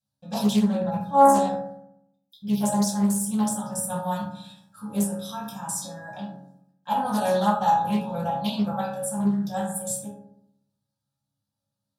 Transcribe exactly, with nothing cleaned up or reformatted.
eventually my closet, because I'm starting to see myself as someone who is a podcaster. And I don't know that I love that label or that name, but right, but someone who does this thing